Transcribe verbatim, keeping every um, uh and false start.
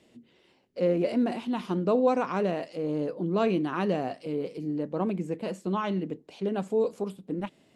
آه، يا اما احنا هندور على آه، اونلاين على آه، البرامج الذكاء الصناعي اللي بتتيح لنا فو- فرصه ان احنا